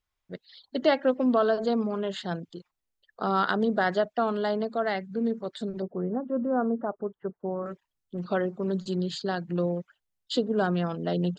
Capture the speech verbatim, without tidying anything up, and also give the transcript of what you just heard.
এটা একরকম বলা যায় মনের শান্তি। আহ, আমি বাজারটা অনলাইনে করা একদমই পছন্দ করি না, যদিও আমি কাপড় চোপড়, ঘরের কোনো জিনিস লাগলো সেগুলো আমি অনলাইনে